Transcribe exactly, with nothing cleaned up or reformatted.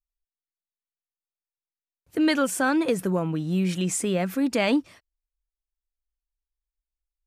The middle sun is the one we usually see every day.